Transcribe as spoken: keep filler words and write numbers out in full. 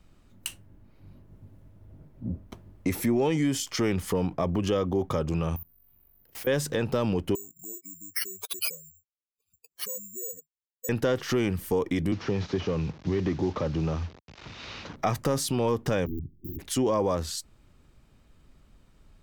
If you wan use train from Abuja go Kaduna, first enter motor go Idu train station. From there, enter train for Idu train station where they go Kaduna. After small time, two hours,